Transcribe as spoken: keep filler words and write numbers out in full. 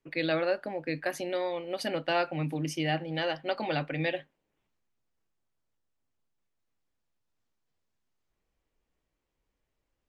porque la verdad como que casi no, no se notaba como en publicidad ni nada, no como la primera.